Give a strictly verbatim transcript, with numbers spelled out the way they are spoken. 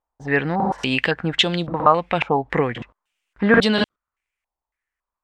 развернулся и, как ни в чем не бывало, пошел прочь. Люди на